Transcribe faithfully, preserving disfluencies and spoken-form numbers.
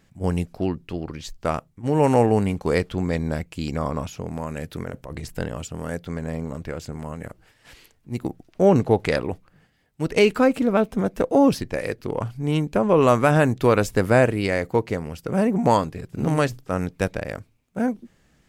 monikulttuurista. Mulla on ollut niin kuin etu mennä Kiinaan asumaan, etu mennä Pakistanin asumaan, etu mennä Englantiin asumaan ja niin kuin on kokeillut. Mutta ei kaikille välttämättä ole sitä etua. Niin tavallaan vähän tuoda sitä väriä ja kokemusta, vähän niin kuin maantietä. No maistetaan nyt tätä ja vähän